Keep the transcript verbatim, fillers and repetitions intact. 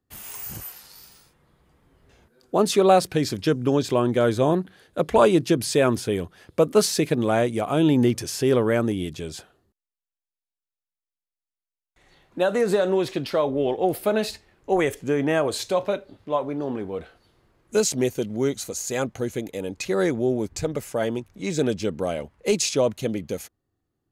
Once your last piece of jib noise line goes on, apply your jib sound seal, but this second layer you only need to seal around the edges. Now there's our noise control wall all finished. All we have to do now is stop it like we normally would. This method works for soundproofing an interior wall with timber framing using a jib rail. Each job can be different.